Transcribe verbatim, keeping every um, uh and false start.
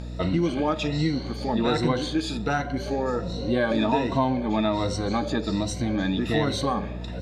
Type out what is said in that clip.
Um, he was watching you perform. He was watching. This is back before. Yeah, in Hong Kong when I was uh, not yet a Muslim, and he before came. Islam.